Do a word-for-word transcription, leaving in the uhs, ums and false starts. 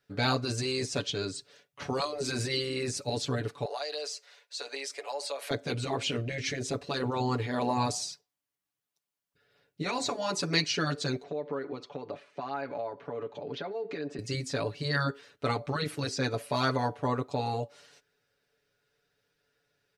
bowel disease such as Crohn's disease, ulcerative colitis. So these can also affect the absorption of nutrients that play a role in hair loss. You also want to make sure to incorporate what's called the five R protocol, which I won't get into detail here, but I'll briefly say the five R protocol.